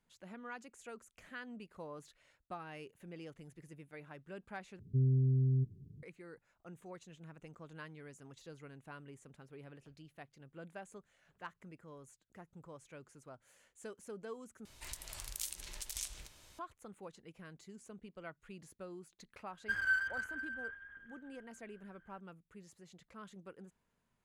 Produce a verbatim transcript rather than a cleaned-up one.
The hemorrhagic strokes can be caused by familial things because if you have very high blood pressure, if you're unfortunate and have a thing called an aneurysm, which does run in families sometimes, where you have a little defect in a blood vessel, that can be caused, that can cause strokes as well. So, so those can. Clots, unfortunately, can too. Some people are predisposed to clotting, or some people wouldn't necessarily even have a problem of predisposition to clotting, but in the